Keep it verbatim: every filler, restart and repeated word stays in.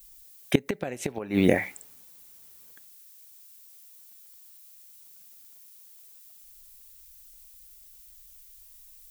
¿Qué te parece Bolivia?